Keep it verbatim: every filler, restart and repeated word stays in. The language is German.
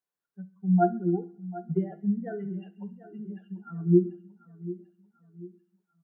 das Kommando der niederländischen Armee